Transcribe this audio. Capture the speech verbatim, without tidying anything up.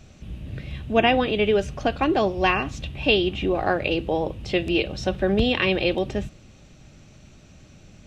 What I want you to do is click on the last page you are able to view. So for me, I'm able to